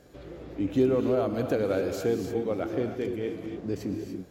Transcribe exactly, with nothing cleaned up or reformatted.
Y quiero nuevamente agradecer un poco a la gente que